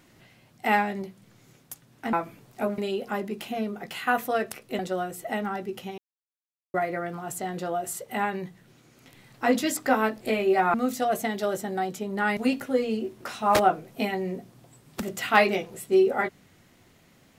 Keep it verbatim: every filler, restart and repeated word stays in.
And um, I became a Catholic in Los Angeles, and I became a writer in Los Angeles. And I just got a, uh, moved to Los Angeles in nineteen ninety, weekly column in the Tidings, the art